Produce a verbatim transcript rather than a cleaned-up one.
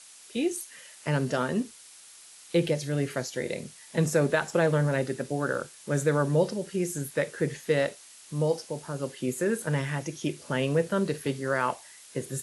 piece and I'm done, it gets really frustrating. And so that's what I learned when I did the border, was there were multiple pieces that could fit multiple puzzle pieces, and I had to keep playing with them to figure out, is this